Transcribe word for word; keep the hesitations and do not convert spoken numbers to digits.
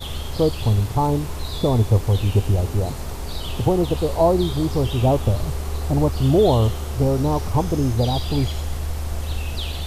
search point in time, so on and so forth. You get the idea. The point is that there are these resources out there, and what's more, there are now companies that actually